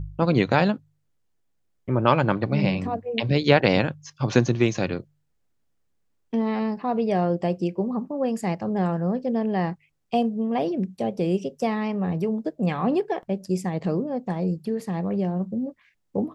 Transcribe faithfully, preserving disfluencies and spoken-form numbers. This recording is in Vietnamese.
Nó có nhiều cái lắm, nhưng mà nó là nằm trong Ừ, cái hàng thôi bây em thấy giá rẻ đó, học sinh sinh viên xài được. à, thôi bây giờ tại chị cũng không có quen xài toner nữa, cho nên là em lấy giùm cho chị cái chai mà dung tích nhỏ nhất á, để chị xài thử thôi, tại vì chưa xài bao giờ, cũng cũng